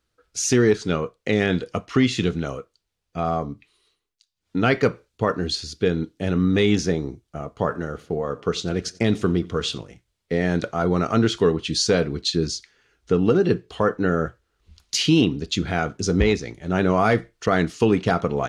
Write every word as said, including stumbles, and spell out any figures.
serious note and appreciative note, um, NICA Partners has been an amazing uh, partner for Personetics and for me personally. And I want to underscore what you said, which is the limited partner team that you have is amazing. And I know I try and fully capitalize